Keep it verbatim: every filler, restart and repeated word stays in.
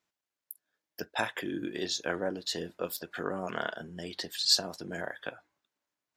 The pacu is a relative of the piranha and native to South America.